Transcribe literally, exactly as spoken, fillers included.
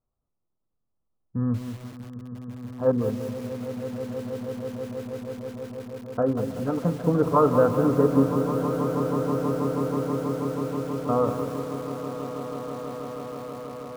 إمم. حلو ده. أيوه، ده ما كانش كوميدي خالص ده فيلم كئيب جدًا. آه.